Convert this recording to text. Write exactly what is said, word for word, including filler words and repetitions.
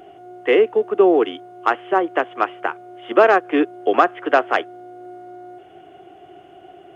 定刻通り発車いたしました。しばらくお待ちください。